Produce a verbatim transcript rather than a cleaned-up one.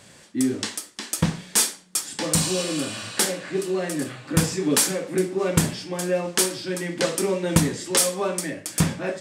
Yeah. Спокойно, как хедлайнер, красиво, как в рекламе. Шмалял больше не патронами, словами.